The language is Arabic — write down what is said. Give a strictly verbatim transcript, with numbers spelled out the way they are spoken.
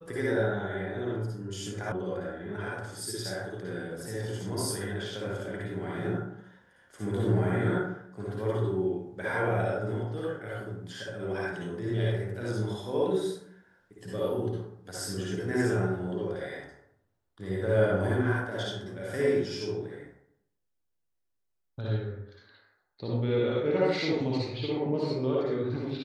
كده أنا يعني أنا مت مش متعود على الموضوع ده، يعني أنا حتى في الصيف ساعات كنت باسافر في مصر هنا أشتغل في أماكن معيّنة، في مدن معيّنة، كنت برضه باحاول على قد ما أقدر آخُد شقة لوحدي، لو الدنيا كانت أزمة خالص تبقى أوضة، بس مش باتنازل عن الموضوع ده يعني، لإن ده مهم حتى عشان تبقى فايق للشغل يعني. أيوه. طب إيه رأيك في الشغل في مصر؟ الشغل في مصر دلوقتي